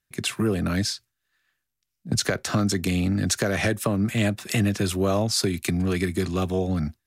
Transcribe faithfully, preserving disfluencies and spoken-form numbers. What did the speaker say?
It's really nice. It's got tons of gain. It's got a headphone amp in it as well, so you can really get a good level and